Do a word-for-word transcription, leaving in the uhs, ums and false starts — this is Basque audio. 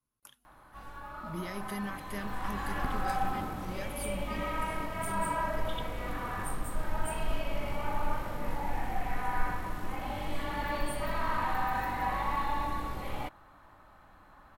Bi aiten artean aukeratu behar den Oiartzun bi